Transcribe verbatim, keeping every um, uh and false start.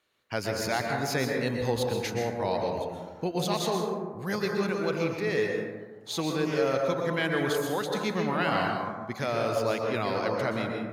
has exactly the same impulse control problems, but was also really good at what he did, so that uh, Cobra Commander was forced to keep him around because, like, you know, every time he